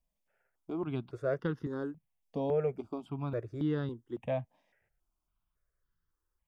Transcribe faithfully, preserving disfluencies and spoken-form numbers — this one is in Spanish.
Sí, porque tú sabes que al final todo lo que es consumo de energía implica